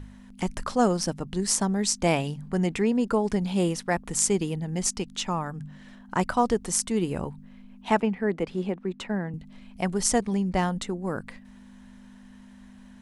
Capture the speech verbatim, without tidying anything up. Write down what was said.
At the close of a blue summer's day, when the dreamy golden haze wrapped the city in a mystic charm, I called at the studio, having heard that he had returned and was settling down to work.